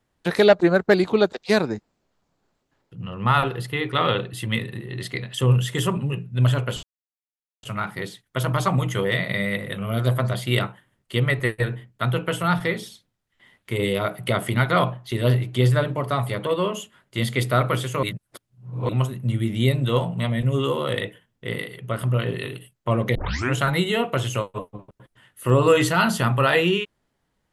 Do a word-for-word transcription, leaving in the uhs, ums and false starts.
Es que la primera película te pierde. Normal, es que, claro, si me- es que son, es que son muy- demasiados personajes. Pasa, pasa mucho, ¿eh? Eh, en novelas de fantasía. Quieren meter tantos personajes que, a- que al final, claro, si das- quieres dar importancia a todos, tienes que estar, pues eso, digamos, dividiendo muy a menudo, eh, eh, por ejemplo, eh, por lo que los anillos, pues eso, Frodo y Sam se van por ahí